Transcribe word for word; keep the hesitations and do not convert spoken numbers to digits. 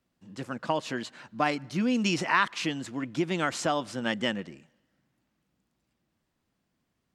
different cultures, by doing these actions, we're giving ourselves an identity.